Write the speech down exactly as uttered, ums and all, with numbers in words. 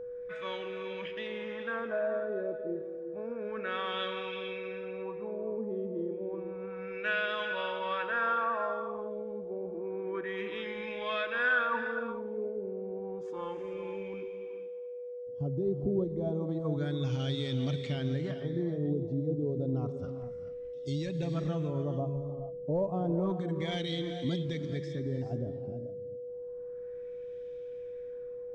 كفروا حين لا يكفون عن وجوههم النار ولا عن ظهورهم ولا هم ينصرون. hadday kuwa gaaloobay ogaan lahaayeen markaan laga celinayn wajiyadooda naarta iyo dhabarradoodaba oo aan loo gargaarin ma degdegsadeen cadaabka.